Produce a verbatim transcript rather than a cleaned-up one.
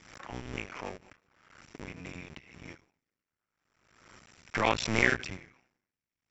only hope. We need you. Draw us near to you.